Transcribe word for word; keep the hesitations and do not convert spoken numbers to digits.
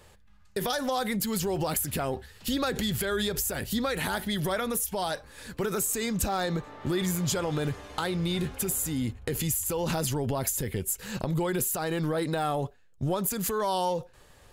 If I log into his Roblox account, he might be very upset. He might hack me right on the spot, but at the same time, ladies and gentlemen, I need to see if he still has Roblox tickets. I'm going to sign in right now, once and for all.